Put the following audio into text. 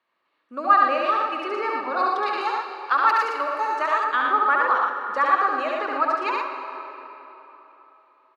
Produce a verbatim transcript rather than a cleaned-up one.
ᱱᱚᱣᱟ ᱞᱮᱞᱦᱟᱱ ᱠᱤᱪᱨᱤᱡᱮᱢ ᱦᱚᱨᱚᱜ ᱦᱚᱪᱚᱭᱮᱫ ᱞᱮᱭᱟ? ᱟᱢᱟᱜ ᱪᱮᱫ ᱱᱚᱝᱠᱟᱱ ᱡᱟᱦᱟᱱ ᱟᱸᱜᱨᱚᱯ ᱵᱟᱹᱱᱩᱜᱼᱟ ᱡᱟᱦᱟᱸ ᱫᱚ ᱧᱮᱞᱛᱮ ᱢᱚᱡᱽ ᱜᱮᱭᱟ?